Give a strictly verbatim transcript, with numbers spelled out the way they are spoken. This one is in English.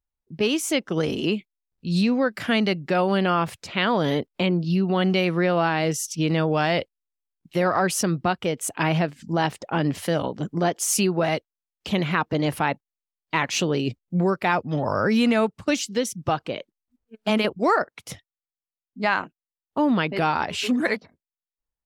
basically you were kind of going off talent and you one day realized, you know what, there are some buckets I have left unfilled. Let's see what can happen if I actually work out more, or, you know, push this bucket. And it worked. Yeah. Oh my it, gosh. It